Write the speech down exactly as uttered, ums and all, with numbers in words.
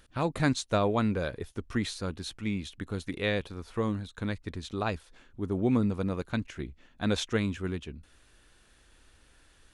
How canst thou wonder if the priests are displeased because the heir to the throne has connected his life with a woman of another country and a strange religion?